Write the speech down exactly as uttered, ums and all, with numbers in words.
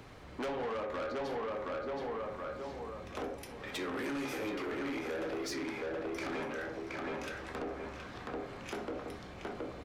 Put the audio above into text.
No more upright, no more upright, no more upright, no more upright. Did you really think it would be that easy, Commander? Commander.